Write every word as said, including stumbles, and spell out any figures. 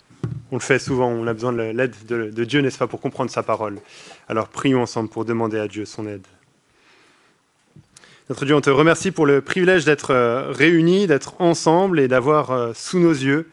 On le fait souvent, on a besoin de l'aide de, de Dieu, n'est-ce pas, pour comprendre sa parole. Alors prions ensemble pour demander à Dieu son aide. Notre Dieu, on te remercie pour le privilège d'être réunis, d'être ensemble et d'avoir sous nos yeux